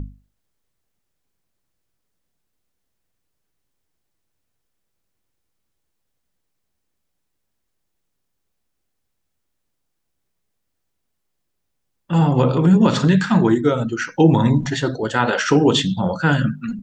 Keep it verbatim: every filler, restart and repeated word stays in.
啊，我我因为我曾经看过一个，就是欧盟这些国家的收入情况，我看，嗯